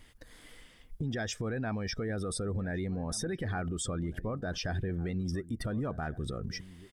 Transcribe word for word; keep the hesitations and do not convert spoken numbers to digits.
این جشنواره نمایشگاهی از آثار هنری معاصره که هر دو سال یک بار در شهر ونیز ایتالیا برگزار میشه.